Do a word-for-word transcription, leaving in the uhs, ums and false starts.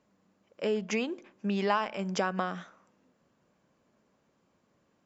Adriene Mila and Jamar